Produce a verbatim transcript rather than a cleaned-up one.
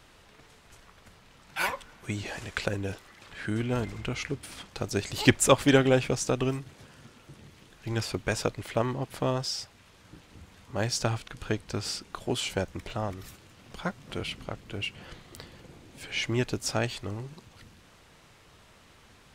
Ui, eine kleine Höhle, ein Unterschlupf. Tatsächlich gibt es auch wieder gleich was da drin. Ring des verbesserten Flammenopfers. Meisterhaft geprägtes Großschwertenplan. Praktisch, praktisch. Verschmierte Zeichnung.